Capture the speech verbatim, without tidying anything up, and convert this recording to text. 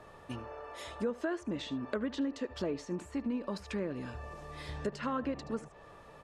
Your first mission originally took place in Sydney, Australia. The target was